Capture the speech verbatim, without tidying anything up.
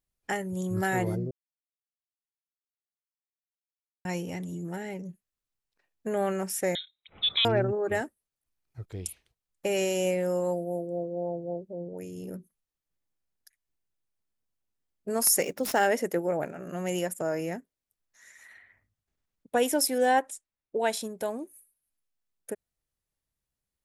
No sé, o Animal. algo. Ay, animal. No, no sé. Una Mm, verdura. ok. Eh, uy, no sé, tú sabes, se te ocurre, bueno, no me digas todavía. País o ciudad, Washington.